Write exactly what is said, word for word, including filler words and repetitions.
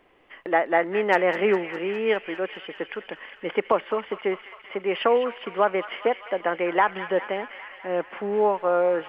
La, la mine allait réouvrir, puis là, c'était tout. Mais c'est pas ça. C'est, c'est des choses qui doivent être faites dans des laps de temps euh, pour euh,